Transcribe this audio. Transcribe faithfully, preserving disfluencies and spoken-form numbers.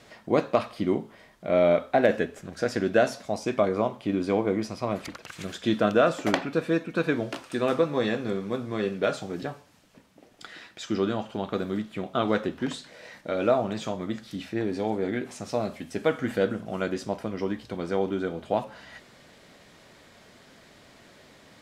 watts par kilo euh, à la tête. Donc ça c'est le D A S français par exemple qui est de zéro virgule cinq cent vingt-huit. Donc ce qui est un D A S tout à fait, tout à fait bon, qui est dans la bonne moyenne, euh, mode moyenne basse on va dire. Puisqu'aujourd'hui on retrouve encore des mobiles qui ont un watt et plus. Euh, là on est sur un mobile qui fait zéro virgule cinq cent vingt-huit. C'est pas le plus faible, on a des smartphones aujourd'hui qui tombent à zéro virgule deux zéro virgule zéro trois.